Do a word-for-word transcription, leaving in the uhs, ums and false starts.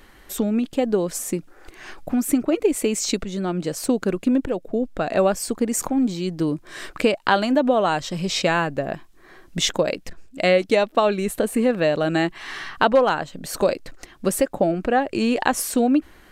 assume que é doce. Com cinquenta e seis tipos de nome de açúcar, o que me preocupa é o açúcar escondido. Porque além da bolacha recheada, biscoito, é que a paulista se revela, né? A bolacha, biscoito, você compra e assume